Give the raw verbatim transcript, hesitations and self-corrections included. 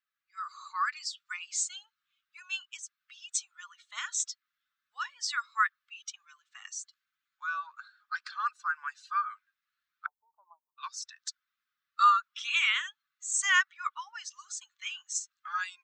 Your heart is racing? You mean it's beating really fast? Why is your heart beating really fast? Well, I can't find my phone. I think I might have lost it. Again? Seb, you're always losing things. I